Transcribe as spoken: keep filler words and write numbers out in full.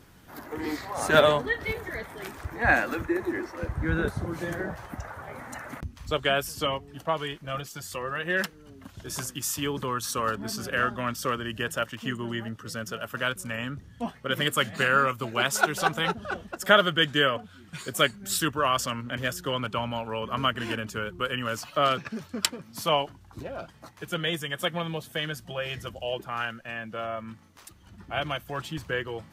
So, live dangerously. Yeah, live dangerously. You're the sword bearer. What's up, guys? So, you probably noticed this sword right here. This is Isildur's sword. This is Aragorn's sword that he gets after Hugo Weaving presents it. I forgot its name, but I think it's like Bearer of the West or something. It's kind of a big deal. It's like super awesome, and he has to go on the Dalmalt Road. I'm not going to get into it, but anyways. Uh, so, yeah, it's amazing. It's like one of the most famous blades of all time, and um, I have my four cheese bagel